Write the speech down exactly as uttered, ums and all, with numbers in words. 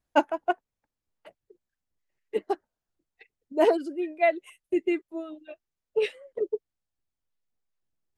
Non, je rigole, c'était pour, heu